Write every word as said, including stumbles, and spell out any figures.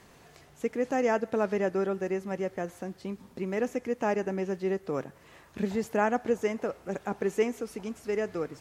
Secretariado pela vereadora Olderez Maria Piazza Santim, primeira secretária da mesa diretora. Registrar a, a presença os seguintes vereadores.